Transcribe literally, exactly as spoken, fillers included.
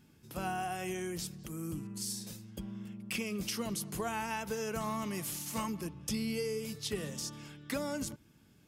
Fire's boots, King Trump's private army from the D H S, guns